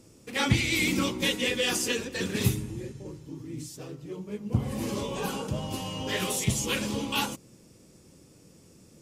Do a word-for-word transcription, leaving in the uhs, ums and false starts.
Camino que lleve a serte rey, que por tu risa yo me muero, pero si suelto un más.